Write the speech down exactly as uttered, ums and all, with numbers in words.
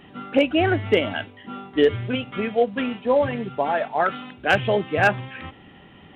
Paganistan. This week we will be joined by our special guest,